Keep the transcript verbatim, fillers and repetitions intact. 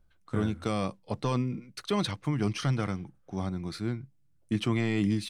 그러니까 네. 어떤 특정한 작품을 연출한다라고 하는 것은 일종의 일,